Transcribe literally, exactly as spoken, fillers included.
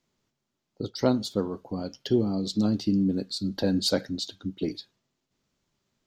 The transfer required two hours nineteen minutes and ten seconds to complete.